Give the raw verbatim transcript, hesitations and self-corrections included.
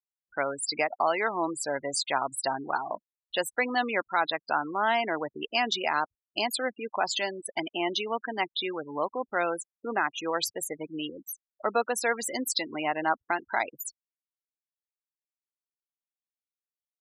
Pros to get all your home service jobs done well. Just bring them your project online or with the Angie app, answer a few questions, and Angie will connect you with local pros who match your specific needs, or book a service instantly at an upfront price.